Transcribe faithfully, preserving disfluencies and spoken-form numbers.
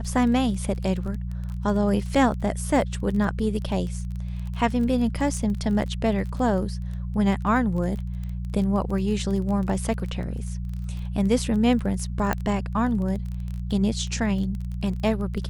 "Perhaps I may," said Edward, although he felt that such would not be the case, having been accustomed to much better clothes when at Arnwood than what were usually worn by secretaries. And this remembrance brought back Arnwood in its train, and Edward became